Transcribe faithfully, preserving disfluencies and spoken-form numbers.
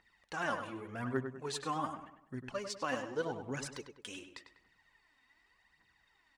dial, he remembered, was gone, replaced by a little rustic gate.